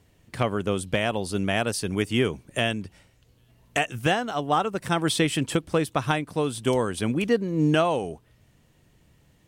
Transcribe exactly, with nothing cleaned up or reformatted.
cover those battles in Madison with you. And then a lot of the conversation took place behind closed doors, and we didn't know